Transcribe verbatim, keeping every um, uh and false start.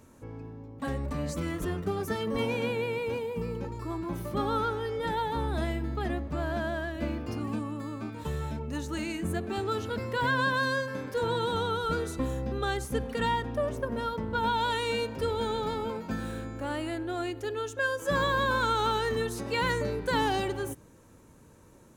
A tristeza pousa em mim como folha em parapeito, desliza pelos recantos mais secretos do meu peito. Cai a noite nos meus olhos que entardecem.